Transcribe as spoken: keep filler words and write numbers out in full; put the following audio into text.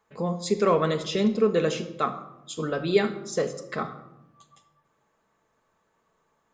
Si trova nel centro della città, sulla via Ševs'ka.